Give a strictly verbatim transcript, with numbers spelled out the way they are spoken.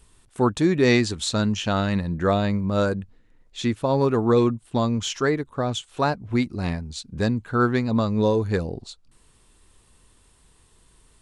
For two days of sunshine and drying mud, she followed a road flung straight across flat wheatlands, then curving among low hills.